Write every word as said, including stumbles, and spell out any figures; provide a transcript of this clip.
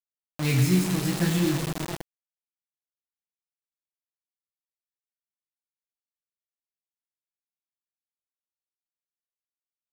existe aux États-Unis.